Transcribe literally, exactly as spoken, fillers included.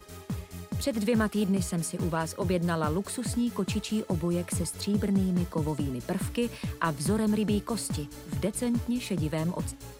Před dvěma týdny jsem si u vás objednala luxusní kočičí obojek se stříbrnými kovovými prvky a vzorem rybí kosti v decentně šedivém odstínu.